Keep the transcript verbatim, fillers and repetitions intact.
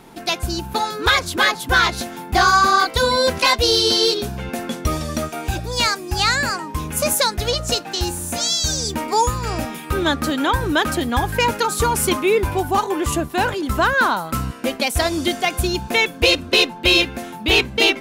Les taxis font match, match, match dans toute la ville. Miam, miam, ce sandwich était si bon. Maintenant, maintenant, fais attention à ces bulles pour voir où le chauffeur il va. Le klaxon du taxi fait bip, bip, bip, bip, bip.